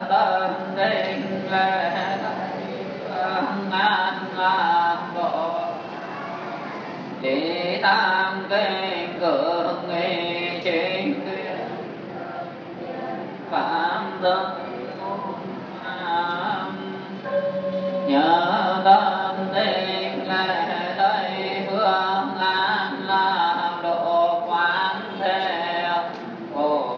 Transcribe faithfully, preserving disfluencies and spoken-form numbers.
Tâm niệm lệ an an bộ chỉ tam kinh cường nghi chính tuyên phạm dân nhớ tâm niệm lệ tây phương an